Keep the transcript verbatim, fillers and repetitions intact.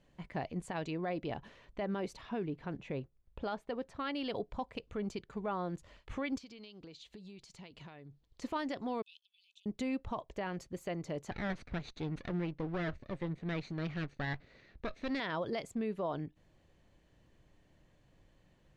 Mecca in Saudi Arabia, their most holy country. Plus, there were tiny little pocket-printed Qurans printed in English for you to take home. To find out more about the religion, do pop down to the centre to ask questions and read the wealth of information they have there. But for now, let's move on.